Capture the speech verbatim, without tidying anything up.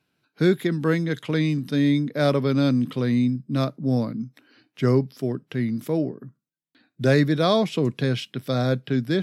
Who can bring a clean thing out of an unclean? Not one. Job fourteen four. David also testified to this